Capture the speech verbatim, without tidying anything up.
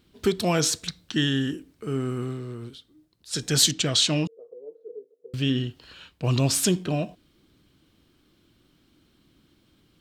Peut-on expliquer euh, cette situation pendant cinq ans?